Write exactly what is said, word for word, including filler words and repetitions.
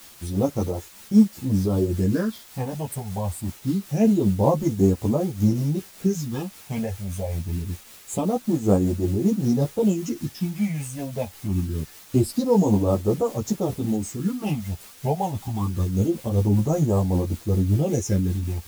yüzyıla kadar ilk imza edenler Herodot'un bahsettiği her yıl Babil'de yapılan gelinlik kız ve köle müzayedeleri. Sanat müzayedeleri milattan önce üçüncü yüzyılda görülüyor. Eski Romalılarda da açık artırma usulü mevcut. Romalı kumandanların Anadolu'dan yağmaladıkları Yunan eserleriyle yapılan